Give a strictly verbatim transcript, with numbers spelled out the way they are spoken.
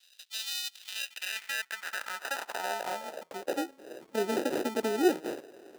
Maybe somebody new.